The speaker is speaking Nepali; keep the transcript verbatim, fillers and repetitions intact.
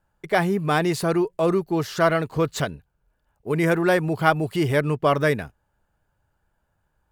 काही मानिसहरू अरूको शरण खोज्छन्, उनीहरूलाई मुखामुखी हेर्नु पर्दैन।